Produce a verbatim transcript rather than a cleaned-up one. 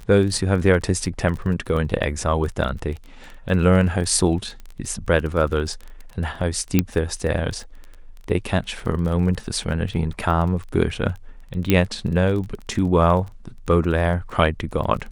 Those who have the artistic temperament go into exile with Dante, and learn how salt is the bread of others, and how steep their stairs. They catch for a moment the serenity and calm of Goethe, and yet know but too well that Baudelaire cried to God.